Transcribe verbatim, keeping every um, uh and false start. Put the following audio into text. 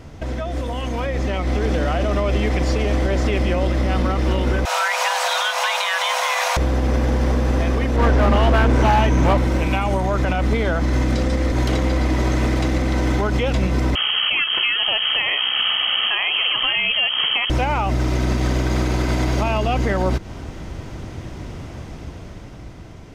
It goes a long ways down through there. I don't know whether you can see it, Christy, if you hold the camera up a little bit. And we've worked on all that side, well, and now we're working up here. We're getting south piled up here. We're